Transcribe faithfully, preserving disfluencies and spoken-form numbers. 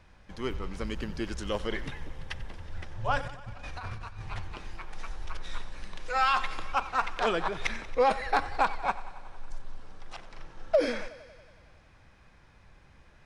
You do it, but I'm making him do it just to laugh at it. What? Oh, like that.